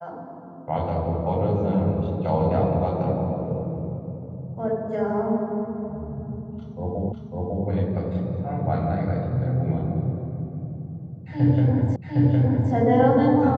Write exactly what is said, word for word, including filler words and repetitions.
맞아. 그 버릇은 진짜 어디 안 가더라고. 맞아. 음, 그러고, 그러고 보니까 책상 만나기가 힘들구만. 에휴, 에휴, 제대로 해놔.